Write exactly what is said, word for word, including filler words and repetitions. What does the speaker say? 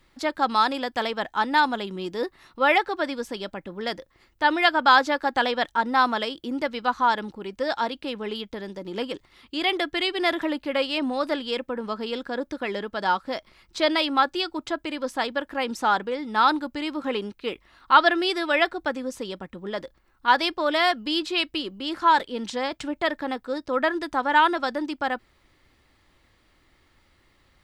பாஜக மாநில தலைவர் அண்ணாமலை மீது வழக்கு பதிவு செய்யப்பட்டுள்ளது. தமிழக பாஜக தலைவர் அண்ணாமலை இந்த விவகாரம் குறித்து அறிக்கை வெளியிட்டிருந்த நிலையில், இரண்டு பிரிவினர்களுக்கிடையே மோதல் ஏற்படும் வகையில் கருத்துக்கள் இருப்பதாக சென்னை மத்திய குற்றப்பிரிவு சைபர் கிரைம் சார்பில் நான்கு பிரிவுகளின் கீழ் அவர் மீது வழக்கு பதிவு செய்யப்பட்டுள்ளது. அதேபோல பிஜேபி பீகார் என்ற டுவிட்டர் கணக்கு தொடர்ந்து தவறான வதந்தி பரப்ப